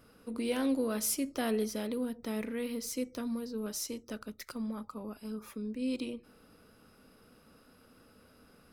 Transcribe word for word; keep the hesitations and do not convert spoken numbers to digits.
Ndugu yangu wa sita alizaliwa tarehe sita mwezi wa sita katika mwaka wa elfu mbili.